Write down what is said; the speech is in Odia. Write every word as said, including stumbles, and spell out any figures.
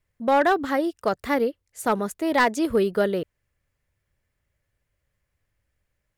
ବଡ଼ଭାଇ କଥାରେ ସମସ୍ତେ ରାଜି ହୋଇଗଲେ ।